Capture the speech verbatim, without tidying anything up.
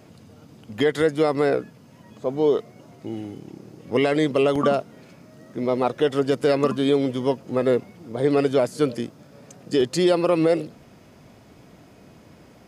gate रे जो आम सब बोलानी बल्लागुड़ा कि मार्केट रो जते आमर जो यंग युवक माने भाई माने जो आछंती जे एठी आमर मेन